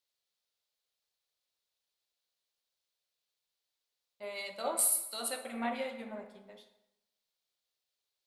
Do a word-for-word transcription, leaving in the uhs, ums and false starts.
Eh, dos, dos de primaria y uno de kinder.